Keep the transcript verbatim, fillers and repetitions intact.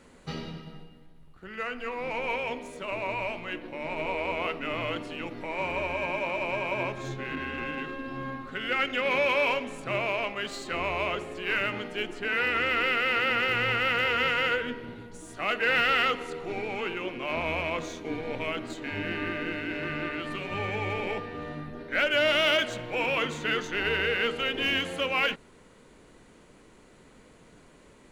Клянемся мы памятью павших, клянемся мы счастьем детей, советскую нашу отчизну беречь больше жизни своей.